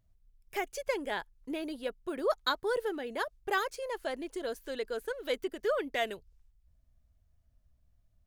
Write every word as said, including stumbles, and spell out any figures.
ఖచ్చితంగా! నేను ఎప్పుడూ అపూర్వమైన, ప్రాచీన ఫర్నిచర్ వస్తువుల కోసం వెతుకుతూ ఉంటాను.